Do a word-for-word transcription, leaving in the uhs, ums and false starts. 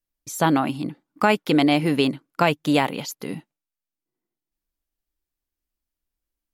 sanoihin. Kaikki menee hyvin, kaikki järjestyy.